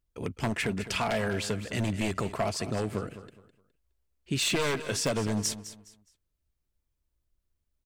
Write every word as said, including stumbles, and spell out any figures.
It would puncture the tires of any vehicle crossing over it. He shared a set of ins-